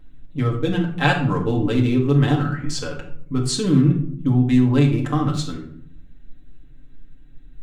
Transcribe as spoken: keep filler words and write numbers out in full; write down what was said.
You have been an admirable lady of the manor, he said, but soon you will be Lady Coniston.